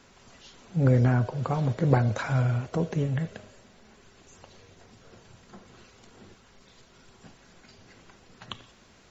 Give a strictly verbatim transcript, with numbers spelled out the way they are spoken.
Người nào cũng có một cái bàn thờ tổ tiên hết.